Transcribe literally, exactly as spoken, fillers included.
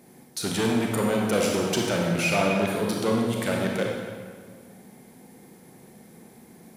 Codzienny komentarz do czytań mszalnych od Dominika Niepewny.